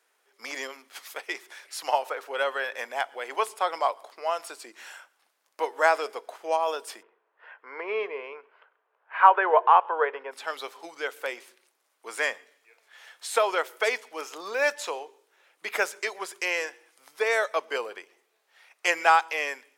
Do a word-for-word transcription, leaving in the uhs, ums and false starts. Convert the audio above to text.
medium faith, small faith, whatever, in that way. He wasn't talking about quantity, but rather the quality, meaning how they were operating in terms of who their faith was in. So their faith was little because it was in their ability and not in